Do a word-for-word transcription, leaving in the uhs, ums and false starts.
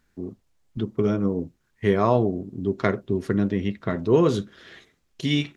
do plano real do, Car- do Fernando Henrique Cardoso, que